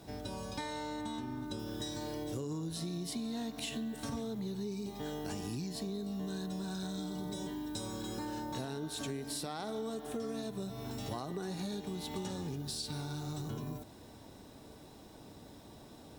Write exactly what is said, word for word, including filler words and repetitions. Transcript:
Those easy action formulae are easy in my mouth. Down streets I walked forever while my head was blowing south.